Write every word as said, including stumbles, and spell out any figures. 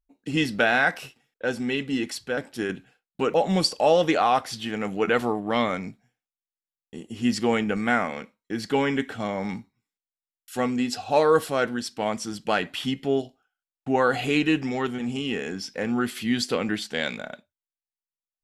he's back as may be expected, but almost all the oxygen of whatever run he's going to mount is going to come from these horrified responses by people who are hated more than he is and refuse to understand that.